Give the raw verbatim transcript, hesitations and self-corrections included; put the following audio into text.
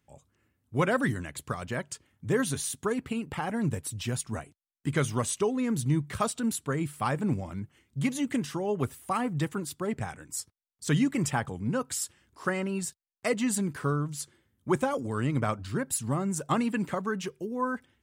Whatever your next project, there's a spray paint pattern that's just right. Because Rust-Oleum's new Custom Spray five in one gives you control with five different spray patterns. So you can tackle nooks, crannies, edges, and curves without worrying about drips, runs, uneven coverage, or